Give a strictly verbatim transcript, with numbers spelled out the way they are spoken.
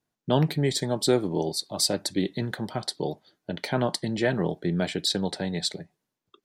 Non-commuting observables are said to be incompatible and cannot in general be measured simultaneously.